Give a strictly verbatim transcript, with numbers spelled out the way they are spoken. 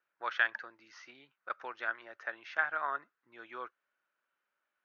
واشنگتن دی سی و پرجمعیت ترین شهر آن نیویورک